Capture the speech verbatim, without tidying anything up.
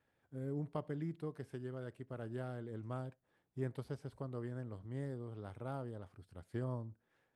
eh, un papelito que se lleva de aquí para allá el, el mar, y entonces es cuando vienen los miedos, la rabia, la frustración,